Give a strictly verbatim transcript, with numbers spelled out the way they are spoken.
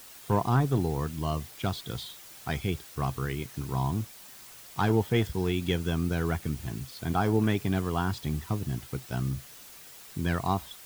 For I, the Lord, love justice. I hate robbery and wrong. I will faithfully give them their recompense, and I will make an everlasting covenant with them. Their off